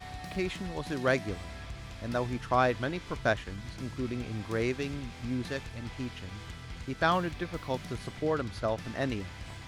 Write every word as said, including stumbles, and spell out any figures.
education was irregular, and though he tried many professions, including engraving, music, and teaching, he found it difficult to support himself in any of them.